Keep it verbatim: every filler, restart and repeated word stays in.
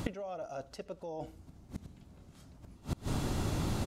We draw a, a typical